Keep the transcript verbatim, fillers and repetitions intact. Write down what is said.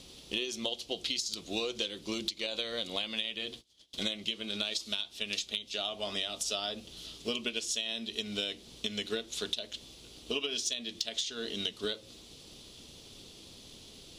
It is multiple pieces of wood that are glued together and laminated, and then given a nice matte finish paint job on the outside. A little bit of sand in the in the grip for text. A little bit of sanded texture in the grip.